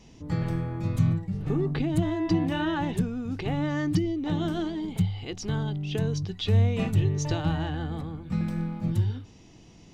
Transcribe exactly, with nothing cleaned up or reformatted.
Who can deny, who can deny, it's not just a change in style.